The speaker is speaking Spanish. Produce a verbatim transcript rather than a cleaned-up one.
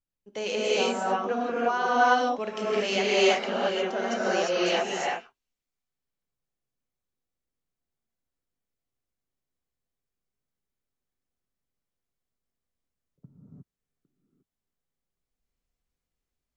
Estaba preocupado porque creía que no las podía hacer.